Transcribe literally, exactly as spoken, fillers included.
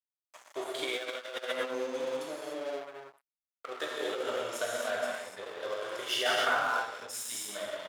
porque ela é muito protetora também dos animais, entendeu? Ela protegia a mata em si, né?